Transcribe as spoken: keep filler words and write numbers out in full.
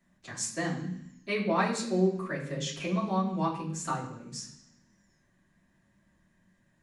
Just then, a wise old crayfish came along walking sideways.